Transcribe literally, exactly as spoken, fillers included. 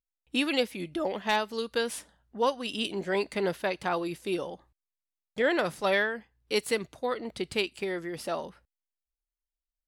Even if you don't have lupus, what we eat and drink can affect how we feel. During a flare, it's important to take care of yourself.